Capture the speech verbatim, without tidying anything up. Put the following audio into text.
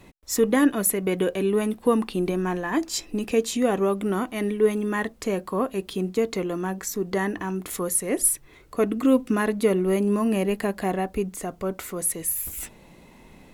Sudan osebedo e lweny kuom kinde malach nikech ywaruokno en lweny mar teko e kind jotelo mag Sudan Armed Forces kod grup mar jolweny mong'ere kaka Rapid Support Forces.